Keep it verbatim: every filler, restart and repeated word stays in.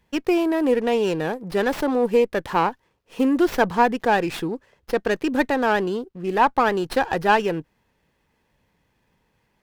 एतेन निर्णयेन जनसमूहे तथा हिन्दुसभाधिकारिषु च प्रतिभटनानि विलापानि च अजायन्त।